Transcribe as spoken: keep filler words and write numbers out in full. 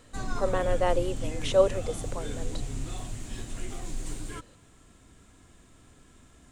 Her manner that evening showed her disappointment.